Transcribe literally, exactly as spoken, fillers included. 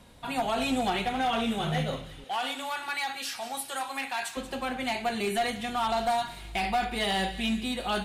আপনি all in one, এটা মানে অল ইন ওয়ান, তাই তো? অল ইন ওয়ান মানে আপনি সমস্ত রকমের কাজ করতে পারবেন, একবার লেজারের জন্য আলাদা, একবার প্রিন্টির